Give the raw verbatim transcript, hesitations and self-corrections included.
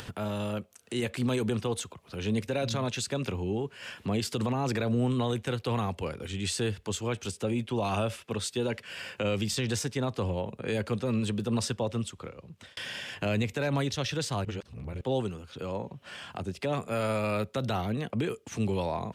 jaký mají objem toho cukru. Takže některé třeba na českém trhu mají sto dvanáct gramů na litr toho nápoje. Takže když si posluchač představí tu láhev prostě, tak víc než desetina toho, jako ten, že by tam nasypal ten cukr. Jo. Některé mají třeba šedesát, že polovinu. Tak, jo. A teďka ta daň, aby fungovala,